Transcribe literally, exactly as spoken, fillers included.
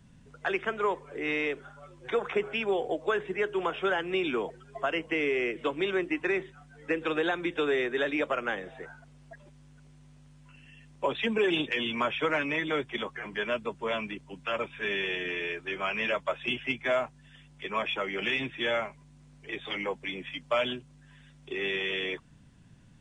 Alejandro, eh, ¿qué objetivo o cuál sería tu mayor anhelo para este dos mil veintitrés dentro del ámbito de, de la Liga Paranaense? Bueno, siempre el, el mayor anhelo es que los campeonatos puedan disputarse de manera pacífica, que no haya violencia, eso es lo principal. Eh,